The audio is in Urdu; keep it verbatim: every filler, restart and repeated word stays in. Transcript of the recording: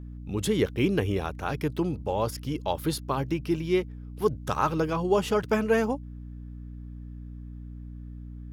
مجھے یقین نہیں آتا کہ تم باس کی آفس پارٹی کے لیے وہ داغ لگا ہوا شرٹ پہن رہے ہو۔